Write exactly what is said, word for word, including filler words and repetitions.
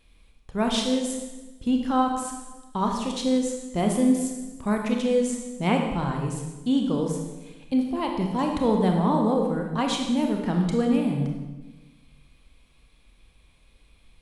thrushes, peacocks, ostriches, pheasants, partridges, magpies, eagles. In fact, if I told them all over, I should never come to an end.